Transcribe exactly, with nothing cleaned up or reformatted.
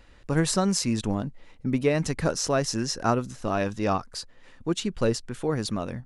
But her son seized one, and began to cut slices out of the thigh of the ox, which he placed before his mother.